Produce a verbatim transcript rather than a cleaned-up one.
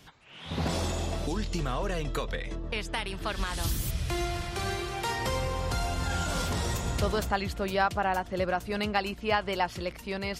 Última hora en COPE. Estar informado. Todo está listo ya para la celebración en Galicia de las elecciones